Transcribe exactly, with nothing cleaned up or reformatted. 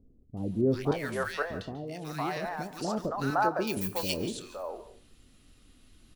My dear friend, My dear friend if I am, if I am, you must not laugh at me for being so.